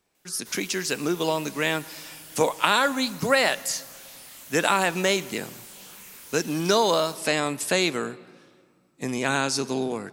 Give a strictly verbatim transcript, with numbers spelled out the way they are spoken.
the creatures that move along the ground, for I regret that I have made them. But Noah found favor in the eyes of the Lord.